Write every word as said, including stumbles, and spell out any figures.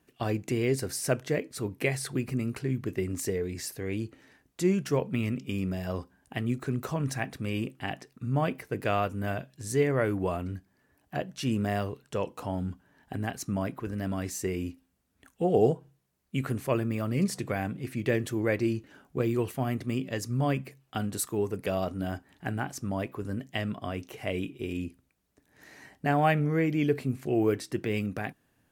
ideas of subjects or guests we can include within Series three, do drop me an email and you can contact me at mike the gardener zero one at gmail dot com, and that's Mike with an M I C. Or you can follow me on Instagram if you don't already, where you'll find me as Mike underscore the gardener, and that's Mike with an M I K E. Now I'm really looking forward to being back